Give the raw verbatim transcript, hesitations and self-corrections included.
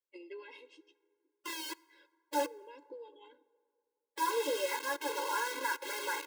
เห็นด้วยโอ้น่ากลัวนะต้องดีนะคะแต่ว่าหนักใหม่